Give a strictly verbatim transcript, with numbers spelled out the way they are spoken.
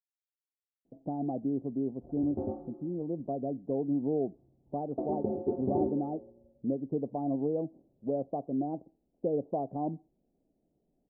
Time, my beautiful, beautiful streamers, continue to live by that golden rule. Fight or flight, survive the night, make it to the final reel, wear a fucking mask, stay the fuck home.